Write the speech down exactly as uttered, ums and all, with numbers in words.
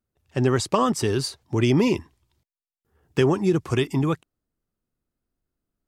And the response is, what do you mean? They want you to put it into a